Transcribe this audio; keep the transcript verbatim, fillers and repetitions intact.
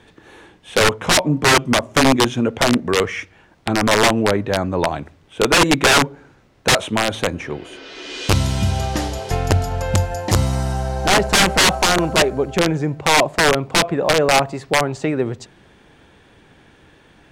So a cotton bud, my fingers and a paintbrush, and I'm a long way down the line. So there you go, that's my essentials. Now it's time for our final break, but join us in part four when Poppy the Oil Artist Warren Seeley returns.